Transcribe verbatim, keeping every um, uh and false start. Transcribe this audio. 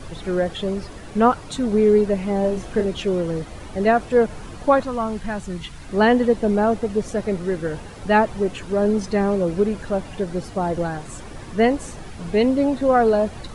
directions, not to weary the hands prematurely, and after quite a long passage, landed at the mouth of the second river, that which runs down a woody cleft of the spyglass. Thence, bending to our left,